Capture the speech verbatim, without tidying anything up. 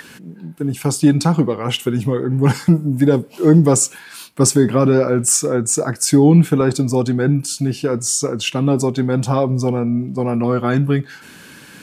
bin ich fast jeden Tag überrascht, wenn ich mal irgendwo wieder irgendwas, was wir gerade als als Aktion vielleicht im Sortiment nicht als als Standardsortiment haben, sondern sondern neu reinbringen.